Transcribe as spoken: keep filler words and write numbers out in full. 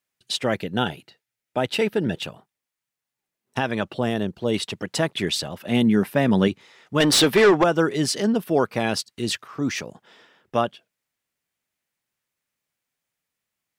Strike at Night by Chapin Mitchell. Having a plan in place to protect yourself and your family when severe weather is in the forecast is crucial, but